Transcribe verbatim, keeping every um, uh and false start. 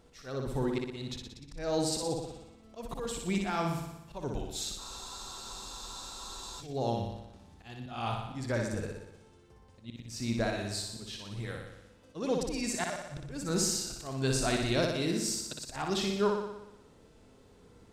trailer before we get into the details. So, of course, we have hoverboats. Long. And uh, these guys did it. And you can see that is what's shown here. A little tease at the business from this idea is establishing your